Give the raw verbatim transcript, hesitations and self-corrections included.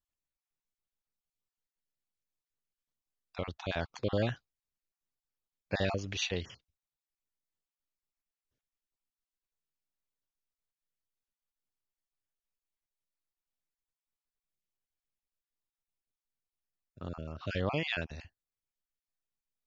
Dört ayaklı ve beyaz bir şey. Aa, hayvan yani.